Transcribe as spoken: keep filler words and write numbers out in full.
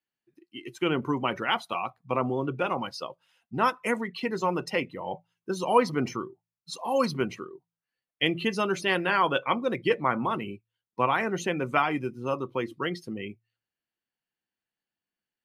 it's going to improve my draft stock, but I'm willing to bet on myself. Not every kid is on the take, y'all. This has always been true. This has always been true. And kids understand now that I'm going to get my money, but I understand the value that this other place brings to me.